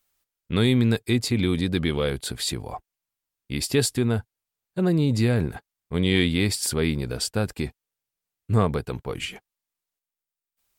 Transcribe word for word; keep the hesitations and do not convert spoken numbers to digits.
Но именно эти люди добиваются всего. Естественно, она не идеальна, у нее есть свои недостатки, но об этом позже.